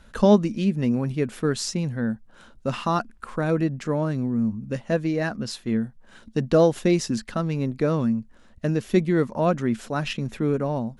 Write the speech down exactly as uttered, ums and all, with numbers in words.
called the evening when he had first seen her, the hot, crowded drawing room, the heavy atmosphere, the dull faces coming and going, and the figure of Audrey flashing through it all.